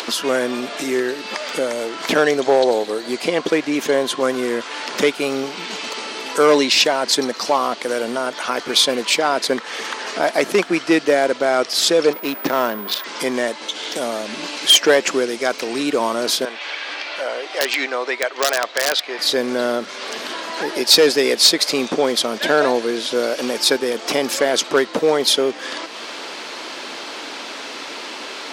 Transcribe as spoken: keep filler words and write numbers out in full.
when you're uh, turning the ball over. You can't play defense when you're taking early shots in the clock that are not high percentage shots. And I, I think we did that about seven, eight times in that um, stretch where they got the lead on us. And uh, as you know, they got run-out baskets, and uh, it says they had sixteen points on turnovers, uh, and it said they had ten fast break points. So